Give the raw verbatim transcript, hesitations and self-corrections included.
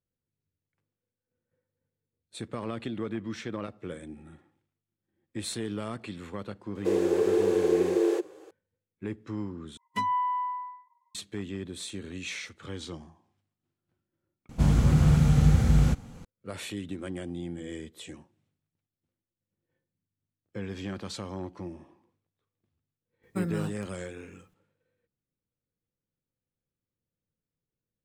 C'est par là qu'il doit déboucher dans la plaine. Et c'est là qu'il voit accourir devant lui l'épouse payée de si riches présents. La fille du magnanime Étion. Elle vient à sa rencontre. Et derrière elle,